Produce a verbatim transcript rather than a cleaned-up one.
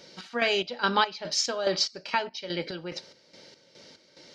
afraid I might have soiled the couch a little with